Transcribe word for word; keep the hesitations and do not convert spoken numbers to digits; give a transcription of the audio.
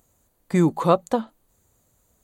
Gyvkopter